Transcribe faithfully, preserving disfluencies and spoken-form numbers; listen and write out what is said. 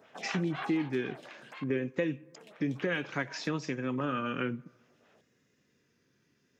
proximité de, de telle, d'une telle attraction, c'est vraiment un, un